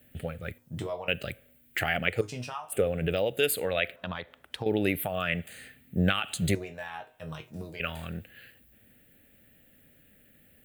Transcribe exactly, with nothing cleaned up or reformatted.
point. Like, do I want to like try out my coaching chops? Do I want to develop this? Or like, am I totally fine not doing that and like moving on?